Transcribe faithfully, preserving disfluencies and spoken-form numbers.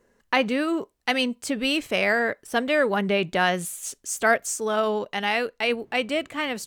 I do. I mean, to be fair, Someday or One Day does start slow. And I, I, I did kind of